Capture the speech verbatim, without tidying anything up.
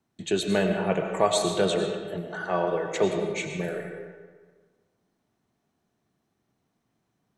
teaches men how to cross the desert and how their children should marry.